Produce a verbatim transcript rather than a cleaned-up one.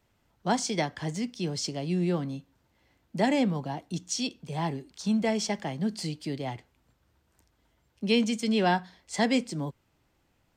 鷲田一清氏が言うように、誰もが一である近代社会の追求である。現実には差別も